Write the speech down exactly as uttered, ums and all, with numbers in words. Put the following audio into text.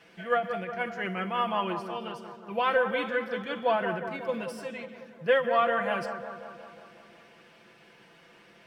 We grew up in the country, and my mom always told us, the water we drink, the good water. The people in the city, their water has